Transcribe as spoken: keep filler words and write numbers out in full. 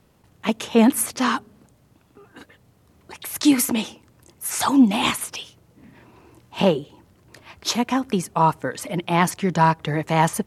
I can't stop. Excuse me. So nasty. Hey, check out these offers and ask your doctor if acid